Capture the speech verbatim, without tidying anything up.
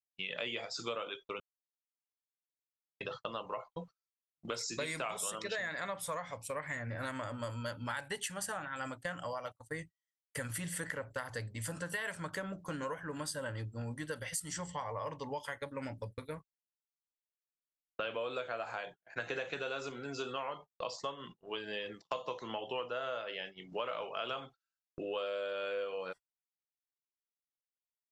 اي سيجاره الكترونيه يدخلها براحته، بس دي طيب بتاعته. بص انا كده، مش يعني انا بصراحه بصراحه يعني انا ما ما ما عدتش مثلا على مكان او على كافيه كان فيه الفكره بتاعتك دي، فانت تعرف مكان ممكن نروح له مثلا يبقى موجوده بحيث نشوفها على ارض الواقع قبل ما نطبقها. طيب اقول لك على حاجه، احنا كده كده لازم ننزل نقعد اصلا ونخطط الموضوع ده يعني بورقه وقلم و